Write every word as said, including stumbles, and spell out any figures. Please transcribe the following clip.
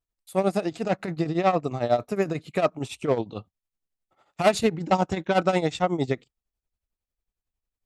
Sonra sen iki dakika geriye aldın hayatı ve dakika altmış iki oldu. Her şey bir daha tekrardan yaşanmayacak.